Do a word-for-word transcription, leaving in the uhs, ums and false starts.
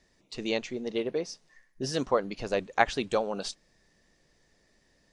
to the entry in the database. This is important because I actually don't want to